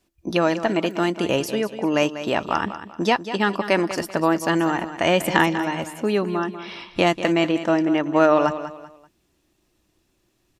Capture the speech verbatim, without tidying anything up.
joilta meditointi ei suju kuin leikkiä vaan. Ja ihan kokemuksesta voin sanoa, että ei se aina lähde sujumaan ja että meditoiminen voi olla